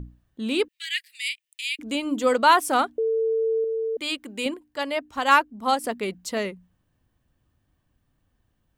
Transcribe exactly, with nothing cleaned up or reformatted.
Leap बरखमे एक दिन जोड़बासँ तीक दिन कने फराक भऽ सकैत छै।